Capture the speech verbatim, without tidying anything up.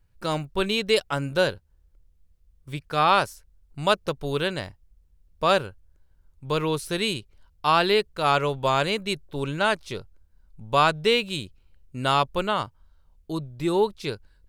company दे अंदर विकास म्हत्तवपूर्ण ऐ, पर बरोसरी आह्‌ले कारोबारें दी तुलना च बाद्धे गी नापना उद्योग च